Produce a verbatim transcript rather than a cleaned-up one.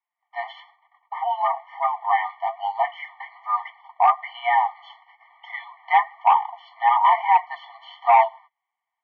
this cooler program that will let you convert R P Ms to dep files. Now, I had this installed